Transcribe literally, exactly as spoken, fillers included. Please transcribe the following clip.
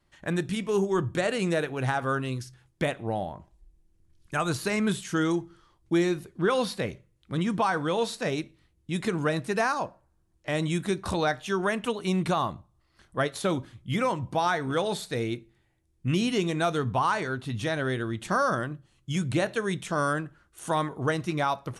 And the people who were betting that it would have earnings bet wrong. Now, the same is true with real estate. When you buy real estate, you can rent it out and you could collect your rental income, right? So you don't buy real estate needing another buyer to generate a return. You get the return from renting out the